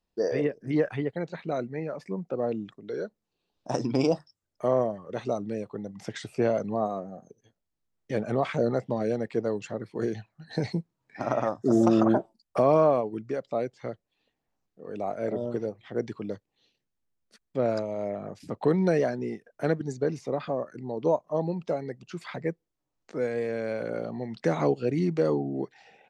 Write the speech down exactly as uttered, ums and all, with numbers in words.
هي هي هي كانت رحله علميه اصلا تبع الكليه. علميه اه رحله علميه، كنا بنستكشف فيها انواع، يعني انواع حيوانات معينه كده ومش عارف ايه. اه في و... الصحراء. اه والبيئه بتاعتها والعقارب اه وكده الحاجات دي كلها. ف... فكنا يعني انا بالنسبه لي الصراحه الموضوع اه ممتع انك بتشوف حاجات آه، ممتعه وغريبه و...